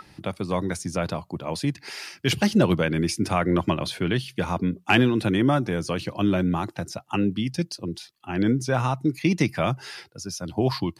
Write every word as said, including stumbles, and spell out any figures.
und dafür sorgen, dass die Seite auch gut aussieht. Wir sprechen darüber in den nächsten Tagen nochmal ausführlich. Wir haben einen Unternehmer, der solche Online-Marktplätze anbietet und einen sehr harten Kritiker. Das ist ein Hochschulprofessor